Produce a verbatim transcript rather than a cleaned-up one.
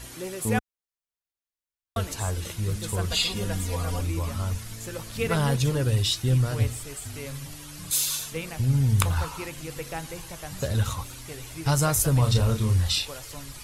Les deseamos تلخی ترشی لیوان با هم معجون بهشتی منه. خیلی خوب. از اصل ماجرا دور نشی.